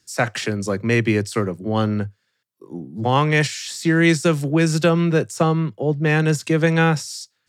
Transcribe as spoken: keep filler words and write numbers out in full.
sections. Like maybe it's sort of one longish series of wisdom that some old man is giving us.